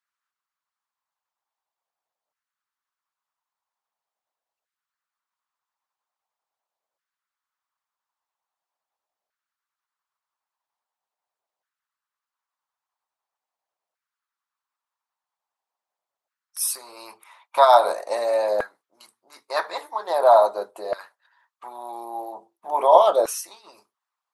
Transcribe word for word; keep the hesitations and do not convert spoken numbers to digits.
Sim, cara, é, é bem remunerado até. Por, por hora, sim,